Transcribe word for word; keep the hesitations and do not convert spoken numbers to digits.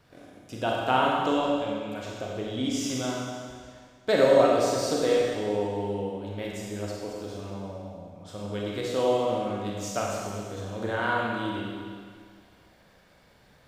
ti dà tanto, è una città bellissima, però allo stesso tempo i mezzi di trasporto sono, sono quelli che sono, le distanze comunque sono grandi,